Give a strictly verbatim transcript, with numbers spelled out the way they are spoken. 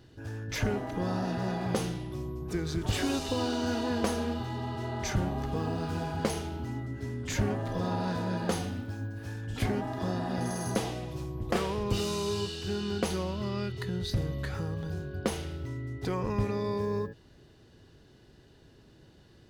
Tripwire, there's a tripwire, tripwire, tripwire, tripwire. Don't open the door, cause they're coming. Don't open